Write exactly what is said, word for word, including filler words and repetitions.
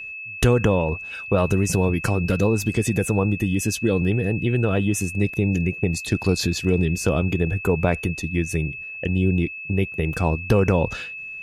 Dodol. Well, the reason why we call him Dodol is because he doesn't want me to use his real name, and even though I use his nickname, the nickname is too close to his real name, so I'm gonna go back into using a new ni- nickname called Dodol.